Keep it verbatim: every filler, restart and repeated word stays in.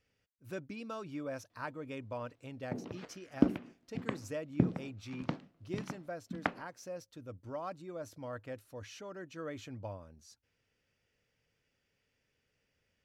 The B M O U S Aggregate Bond Index E T F, ticker Z U A G, gives investors access to the broad U S market for shorter duration bonds.